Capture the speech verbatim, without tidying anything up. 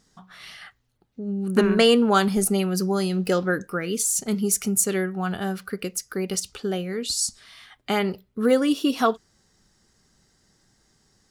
The mm. main one, his name was William Gilbert Grace, and he's considered one of cricket's greatest players. And really, he helped